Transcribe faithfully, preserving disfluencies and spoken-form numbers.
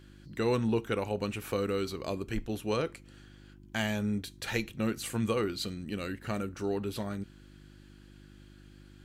Go and look at a whole bunch of photos of other people's work and take notes from those and, you know, kind of draw design.